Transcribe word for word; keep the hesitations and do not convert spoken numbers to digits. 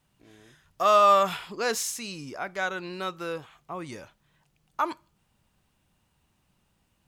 Mm-hmm. Uh, let's see. I got another. Oh yeah, I'm.